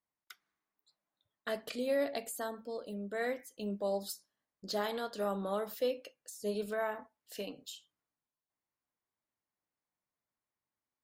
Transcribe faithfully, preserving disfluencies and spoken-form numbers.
A clear example in birds involves gynandromorphic zebra finch.